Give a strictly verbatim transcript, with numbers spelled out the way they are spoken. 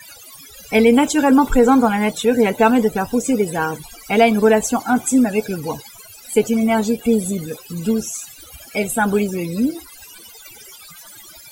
Elle est naturellement présente dans la nature et elle permet de faire pousser les arbres. Elle a une relation intime avec le bois. C'est une énergie paisible, douce. Elle symbolise le yin.